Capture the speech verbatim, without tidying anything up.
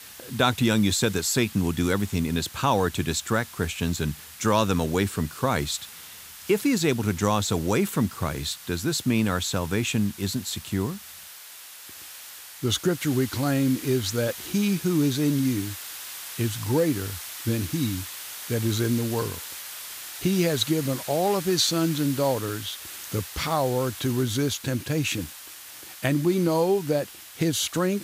Doctor Young, you said that Satan will do everything in his power to distract Christians and draw them away from Christ. If he is able to draw us away from Christ, does this mean our salvation isn't secure? The scripture we claim is that he who is in you is greater than he that is in the world. He has given all of his sons and daughters the power to resist temptation. And we know that his strength